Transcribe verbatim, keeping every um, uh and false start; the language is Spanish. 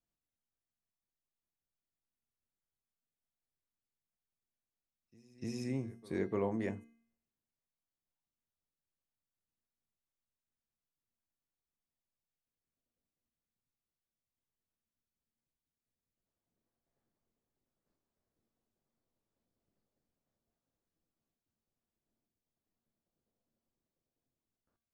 Sí, sí, sí, soy de Colombia.